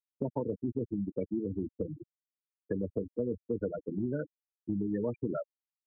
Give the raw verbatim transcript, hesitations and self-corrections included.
trajo refugios indicativos del sueño. Se me acercó después de la comida y me llevó a su lado.